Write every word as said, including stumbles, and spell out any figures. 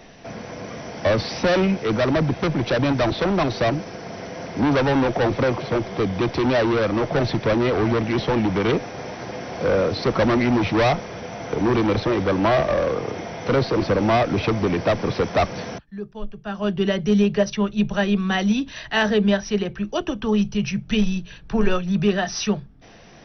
Euh, celle également du peuple tchadien dans son ensemble. Nous avons nos confrères qui sont détenus ailleurs, nos concitoyens aujourd'hui sont libérés. Euh, C'est quand même une joie. Nous remercions également euh, très sincèrement le chef de l'État pour cet acte. Le porte-parole de la délégation Ibrahim Mali a remercié les plus hautes autorités du pays pour leur libération.